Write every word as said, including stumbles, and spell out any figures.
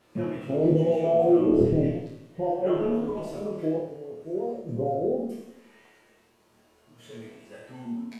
Gold. Vous savez les atouts.